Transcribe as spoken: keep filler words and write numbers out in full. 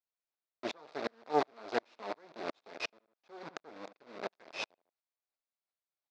resulting in an organizational radio station to improve communication.